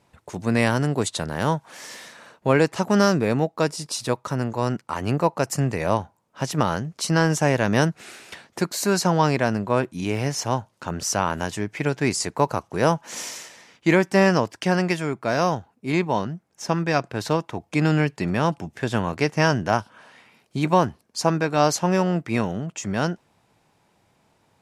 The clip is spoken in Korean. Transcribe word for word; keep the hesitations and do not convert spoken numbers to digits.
구분해야 하는 것이잖아요. 원래 타고난 외모까지 지적하는 건 아닌 것 같은데요. 하지만 친한 사이라면 특수 상황이라는 걸 이해해서 감싸 안아줄 필요도 있을 것 같고요. 이럴 땐 어떻게 하는 게 좋을까요? 일 번, 선배 앞에서 도끼 눈을 뜨며 무표정하게 대한다. 이 번, 선배가 성용 비용 주면